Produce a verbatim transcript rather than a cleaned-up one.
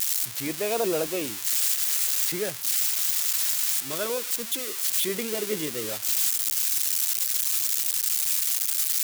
जीतने का तो लड़का ही, ठीक है, मगर वो कुछ चीटिंग करके जीतेगा।